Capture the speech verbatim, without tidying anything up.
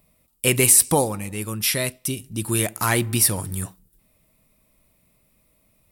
ed espone dei concetti di cui hai bisogno.